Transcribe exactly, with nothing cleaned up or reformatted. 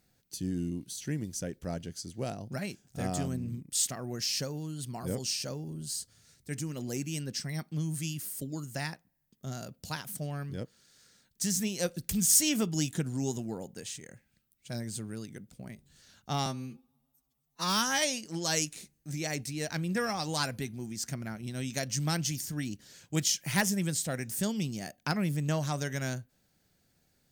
to streaming site projects as well. Right. They're um, doing Star Wars shows, Marvel yep. shows. They're doing a Lady and the Tramp movie for that uh, platform. Yep. Disney uh, conceivably could rule the world this year, which I think is a really good point. Um, I like the idea. I mean, there are a lot of big movies coming out. You know, you got Jumanji three, which hasn't even started filming yet. I don't even know how they're going to